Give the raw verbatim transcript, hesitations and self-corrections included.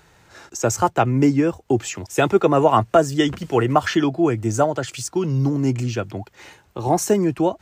ça sera ta meilleure option. C'est un peu comme avoir un pass V I P pour les marchés locaux avec des avantages fiscaux non négligeables. Donc, renseigne-toi